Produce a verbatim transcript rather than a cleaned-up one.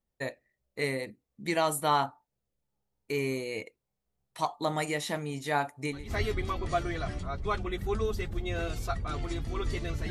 e, biraz daha e, patlama yaşamayacak, Bagi deli saya memang berbaloi lah. Uh, Tuan boleh follow saya punya, uh, boleh follow channel saya.